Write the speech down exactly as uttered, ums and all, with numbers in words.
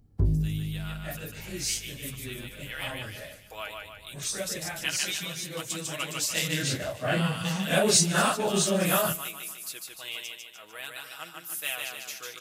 The, uh, at the pace that they do in our day. Or stuff that happened six months ago feels like it was ten years ago, right? That was not what was going on. To plant around one hundred thousand trees.